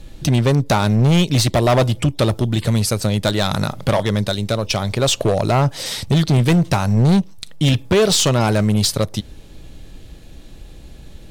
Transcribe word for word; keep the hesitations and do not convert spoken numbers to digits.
ultimi vent'anni lì si parlava di tutta la pubblica amministrazione italiana, però ovviamente all'interno c'è anche la scuola. Negli ultimi vent'anni il personale amministrativo